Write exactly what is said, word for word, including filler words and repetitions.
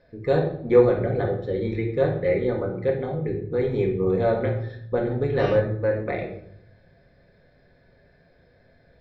Liên kết, vô hình đó là một sợi dây liên kết để cho mình kết nối được với nhiều người hơn đó. Bên hông biết là Ừm. bên bên bạn